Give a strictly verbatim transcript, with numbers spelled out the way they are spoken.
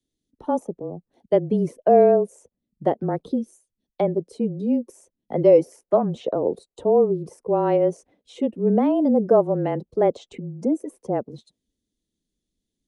possible that these earls, that marquis, and the two dukes, and those staunch old Tory squires should remain in a government pledged to disestablish